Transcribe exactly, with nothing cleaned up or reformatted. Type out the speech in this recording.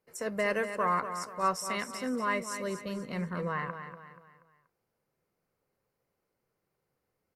It's a bed of rocks, while Samson lies sleeping in her lap.